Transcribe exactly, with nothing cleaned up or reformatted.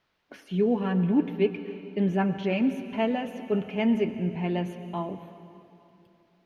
Johann Ludwig im Sankt James Palace und Kensington Palace auf.